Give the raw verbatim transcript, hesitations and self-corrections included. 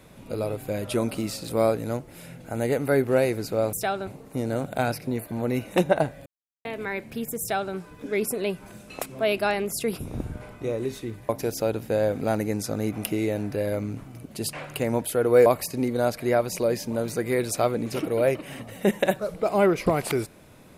a lot of uh, junkies as well, you know, and they're getting very brave as well. Stolen. You know, asking you for money. um, our pizza stolen recently by a guy on the street. Yeah, literally. Walked outside of uh, Lanigan's on Eden Quay and um, just came up straight away. Box didn't even ask, could he have a slice? And I was like, here, just have it, and he took it away. but, but Irish writers